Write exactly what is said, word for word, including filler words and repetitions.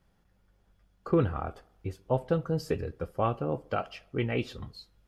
Koenraad is often considered the father of Dutch Renaissance.